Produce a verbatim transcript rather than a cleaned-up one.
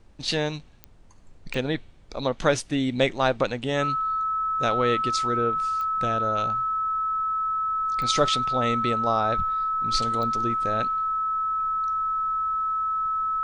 Okay, let me, I'm going to press the make live button again. That way it gets rid of that uh, construction plane being live. I'm just going to go and delete that.